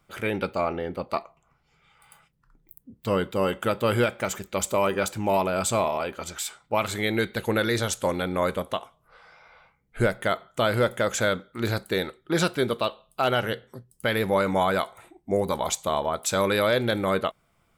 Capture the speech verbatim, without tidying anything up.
grindataan, niin tota, toi, toi, kyllä toi hyökkäyskin tuosta oikeasti maaleja saa aikaiseksi. Varsinkin nyt, kun ne lisäsi tonne noi tota, hyökkä, tai hyökkäykseen lisättiin, lisättiin tota N R-pelivoimaa ja muuta vastaavaa. Et se oli jo ennen noita